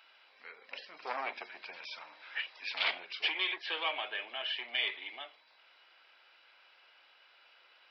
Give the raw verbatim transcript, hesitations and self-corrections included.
To nemojte pitanje samo. Čini li se vama da je u našim medijima